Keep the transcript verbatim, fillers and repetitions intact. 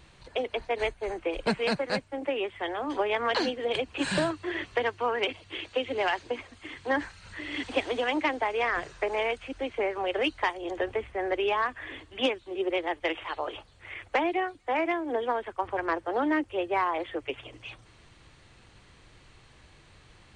Efervescente, soy efervescente y eso, ¿no? Voy a morir de éxito, pero pobre, ¿qué se le va a hacer? No, yo, yo me encantaría tener éxito y ser muy rica, y entonces tendría diez libreras del Savoy. Pero, pero nos vamos a conformar con una que ya es suficiente.